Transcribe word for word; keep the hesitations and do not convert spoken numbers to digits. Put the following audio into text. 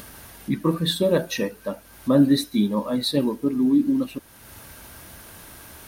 Il professore accetta, ma il destino ha in serbo per lui una sorpresa.